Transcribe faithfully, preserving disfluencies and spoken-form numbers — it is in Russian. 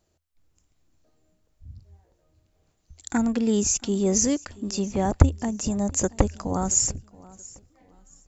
английский язык девятый одиннадцатый класс